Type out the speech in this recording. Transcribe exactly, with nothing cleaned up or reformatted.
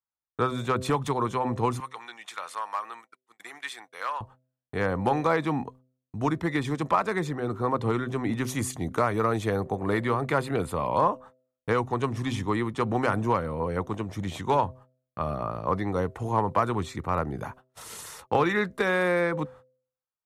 그래서 저 지역적으로 좀 더울 수밖에 없는 위치라서 많은 분들이 힘드신데요. 예, 뭔가에 좀 몰입해 계시고 좀 빠져 계시면 그나마 더위를 좀 잊을 수 있으니까 열한 시에는 꼭 라디오 함께 하시면서 에어컨 좀 줄이시고, 이거 저 몸이 안 좋아요. 에어컨 좀 줄이시고, 아, 어딘가에 폭우 한번 빠져보시기 바랍니다. 어릴 때부터